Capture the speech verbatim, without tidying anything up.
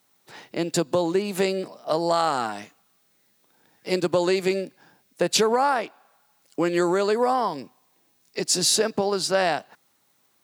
into believing a lie, into believing that you're right when you're really wrong. It's as simple as that.